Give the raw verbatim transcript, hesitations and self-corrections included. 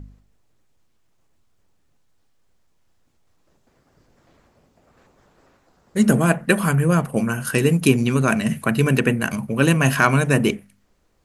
เฮ้ยแต่ว่าด้วยความที่ว่าผมนะเคยเล่นเกมนี้มาก่อนเนี่ยก่อนที่มันจะเป็นหนังผมก็เล่น Minecraft มาตั้งแต่เด็ก